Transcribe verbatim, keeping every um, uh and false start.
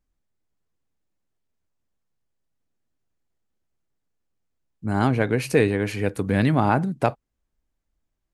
Não, já gostei, já gostei, já tô bem animado. Tá